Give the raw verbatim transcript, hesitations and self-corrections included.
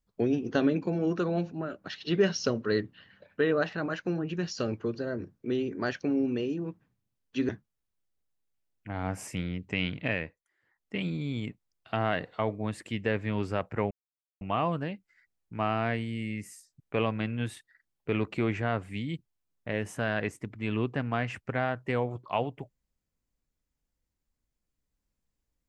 ruim, e também como luta como uma, acho que diversão pra ele. Pra ele eu acho que era mais como uma diversão, e pro outro era meio, mais como um meio de... Ah, sim, tem. É. Tem ah, alguns que devem usar para o mal, né? Mas, pelo menos pelo que eu já vi, essa, esse tipo de luta é mais para ter au-